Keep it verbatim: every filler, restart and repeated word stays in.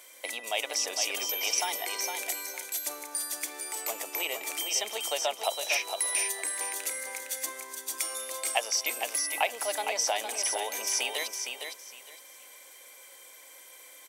that you might have associated with the assignment. When completed, simply click on Publish. As a student, I can click on the Assignments tool and see there's